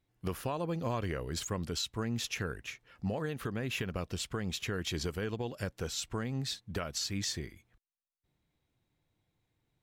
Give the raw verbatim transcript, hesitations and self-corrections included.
The following audio is from The Springs Church. More information about The Springs Church is available at the springs dot c c.